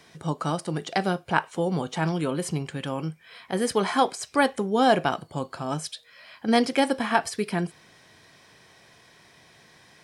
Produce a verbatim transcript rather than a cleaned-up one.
podcast on whichever platform or channel you're listening to it on, as this will help spread the word about the podcast, and then together perhaps we can